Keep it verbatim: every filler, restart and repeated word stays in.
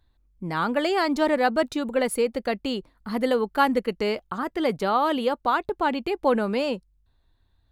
நாங்களே அஞ்சாறு ரப்பர் ட்யூப்கள சேர்த்து கட்டி, அதுல உக்காந்துகிட்டு, ஆத்துல ஜாலியா பாட்டு பாடிட்டே போனோமே.